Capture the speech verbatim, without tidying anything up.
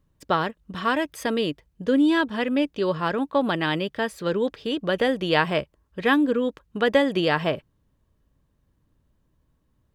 इस बार भारत समेत दुनिया भर में त्योहारों को मनाने का स्वरूप ही बदल दिया है, रंग रूप बदल दिया है।